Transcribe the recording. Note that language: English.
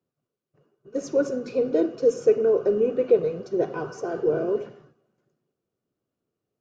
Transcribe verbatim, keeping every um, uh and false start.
This was intended to signal a new beginning to the outside world.